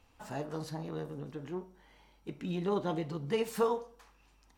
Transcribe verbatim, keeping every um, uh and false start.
Enfin, dans un livre, et puis l'autre avait d'autres défauts.